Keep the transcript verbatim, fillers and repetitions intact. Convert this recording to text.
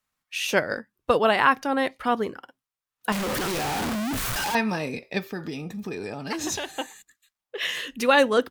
Sure. But would I act on it? Probably not. I don't know. Yeah, I might, if we're being completely honest. Do I look